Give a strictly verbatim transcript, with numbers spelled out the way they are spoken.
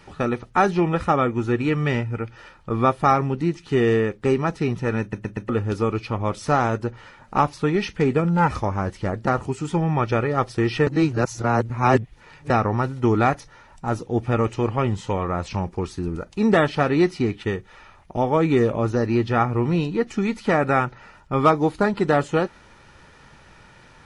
مختلف از جمله خبرگزاری مهر و فرمودید که قیمت اینترنت در هزار و چهارصد افزایش پیدا نخواهد کرد. در خصوص اون ماجرای افزایش حد درآمد دولت از اپراتورها این سوال را از شما پرسیده بودم. این در شرایطیه که آقای آذری جهرومی یه توییت کردن و گفتن که در صورت